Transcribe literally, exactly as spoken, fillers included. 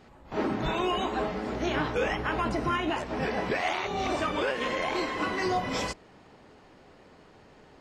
Here, I got your fiver.